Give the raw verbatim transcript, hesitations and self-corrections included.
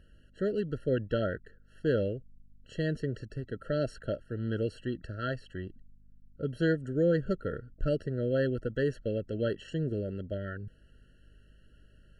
Shortly before dark, Phil, chancing to take a cross-cut from Middle Street to High Street, observed Roy Hooker pelting away with a baseball at the white shingle on the barn.